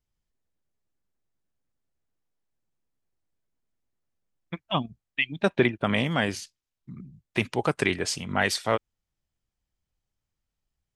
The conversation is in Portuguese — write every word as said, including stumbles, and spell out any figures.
Não, tem muita trilha também, mas hum, tem pouca trilha, assim. Mas fa-